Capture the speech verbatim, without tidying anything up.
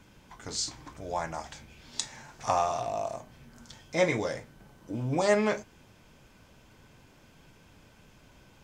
because why not? Uh, anyway, when